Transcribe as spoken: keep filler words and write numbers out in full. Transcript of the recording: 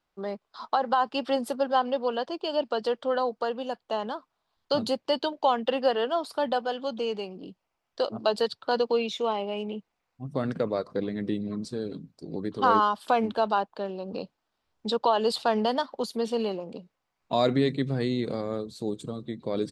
में। और बाकी प्रिंसिपल मैम ने बोला था कि अगर बजट थोड़ा ऊपर भी लगता है ना, तो हाँ जितने तुम कॉन्ट्री कर रहे हो ना उसका डबल वो दे देंगी। तो हाँ। बजट का तो कोई इशू आएगा ही नहीं। हम फंड का बात कर लेंगे डीन मैम से, तो वो भी थोड़ा। हाँ, फंड का बात कर लेंगे। जो कॉलेज फंड है ना उसमें से ले लेंगे। और भी है कि भाई अ, सोच रहा हूँ कि कॉलेज